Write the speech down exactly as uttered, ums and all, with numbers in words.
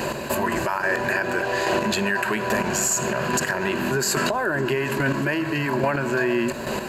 before you buy it and have the engineer tweak things. You know, it's kind of neat. The supplier engagement may be one of the